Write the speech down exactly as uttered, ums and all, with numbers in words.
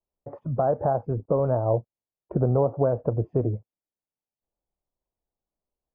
Next bypasses Bonao to the northwest of the city.